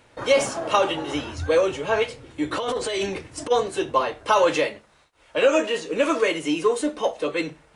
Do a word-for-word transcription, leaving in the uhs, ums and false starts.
Yes, PowerGen disease, where once you have it, you can't stop saying sponsored by PowerGen. Another, another rare disease also popped up in